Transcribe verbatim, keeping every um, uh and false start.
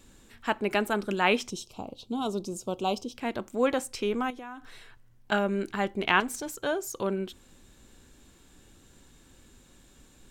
hat eine ganz andere Leichtigkeit. Ne? Also dieses Wort Leichtigkeit, obwohl das Thema ja ähm, halt ein ernstes ist und